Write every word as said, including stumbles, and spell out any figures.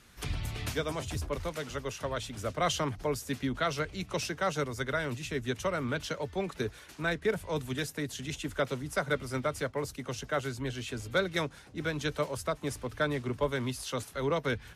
Wiadomości sportowe, Grzegorz Hałasik, zapraszam. Polscy piłkarze i koszykarze rozegrają dzisiaj wieczorem mecze o punkty. Najpierw o dwudziestej trzydzieści w Katowicach reprezentacja Polski koszykarzy zmierzy się z Belgią i będzie to ostatnie spotkanie grupowe Mistrzostw Europy.